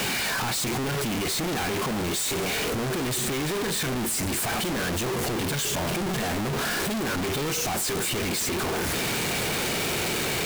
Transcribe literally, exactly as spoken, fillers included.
assicurativi e similari connessi, nonché le spese per servizi di facchinaggio o di trasporto interno nell'ambito dello spazio fieristico.